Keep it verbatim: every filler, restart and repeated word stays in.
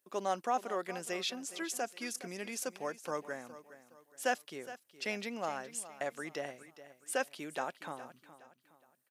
local nonprofit organizations through C E F Q's Community Support Program. C E F Q, changing lives every day. C E F Q dot com.